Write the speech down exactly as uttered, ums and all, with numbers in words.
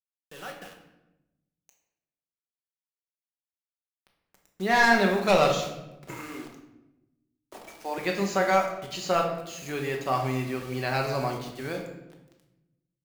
Yani bu kadar. Forgotten Saga iki saat sürüyor diye tahmin ediyordum yine her zamanki gibi.